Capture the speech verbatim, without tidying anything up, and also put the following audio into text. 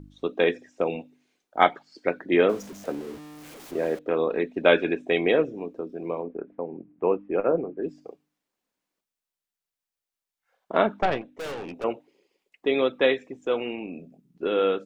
os hotéis que são aptos para crianças também. E aí, pela que idade eles têm mesmo? Teus irmãos eles são doze anos, é isso? Ah, tá, então. Então, tem hotéis que são ah,